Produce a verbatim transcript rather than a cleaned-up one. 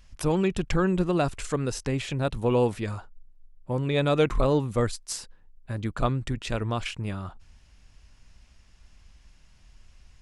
It's only to turn to the left from the station at Volovya. Only another twelve versts, and you come to Chermashnya.